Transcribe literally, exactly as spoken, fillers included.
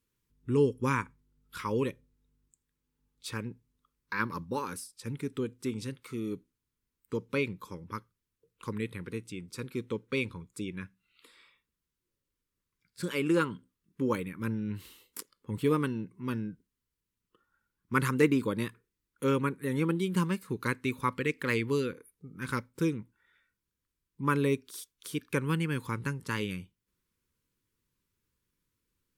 โลกว่าเขาเนี่ยฉัน I'm a boss ฉันคือตัวจริงฉันคือตัวเป้งของพรรคคอมมิวนิสต์แห่งประเทศจีนฉันคือตัวเป้งของจีนนะซึ่งไอ้เรื่องป่วยเนี่ยมันผมคิดว่ามันมันมันทำได้ดีกว่านี้เออมันอย่างนี้มันยิ่งทำให้ถูกการตีความไปได้ไกลเวอร์นะครับซึ่งมันเลยคิดกันว่านี่เป็นความตั้งใจไง